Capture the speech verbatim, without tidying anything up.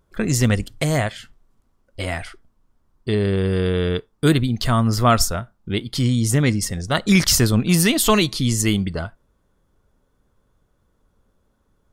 izlemedik. Eğer eğer e, öyle bir imkanınız varsa ve ikiyi izlemediyseniz daha ilk sezonu izleyin, sonra ikiyi izleyin bir daha.